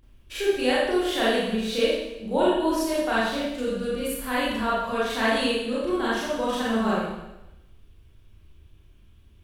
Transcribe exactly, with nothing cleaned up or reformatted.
উনিশশো তিয়াত্তর সালে গ্রীষ্মে গোলপোস্টের পাশের চোদ্দোটি স্থায়ী ধাপঘর সরিয়ে নতুন আসন বসানো হয়।